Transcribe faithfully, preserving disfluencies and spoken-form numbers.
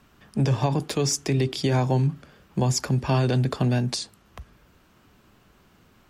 The Hortus Deliciarum was compiled in the convent.